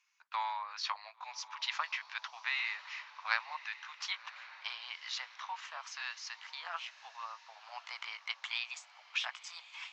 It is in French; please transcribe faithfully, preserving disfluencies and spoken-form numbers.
Dans sur mon compte Spotify, tu peux trouver vraiment de tout type et j'aime trop faire ce ce triage pour, heu, pour monter des des playlists pour chaque type.